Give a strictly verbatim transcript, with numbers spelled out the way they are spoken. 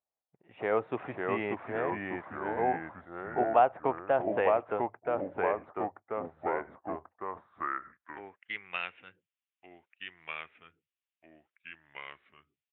Já é o suficiente, já é o suficiente, né? O básico que tá certo. O básico que tá certo. O básico que tá certo. Pô, que massa. Pô, que massa. Pô, que massa.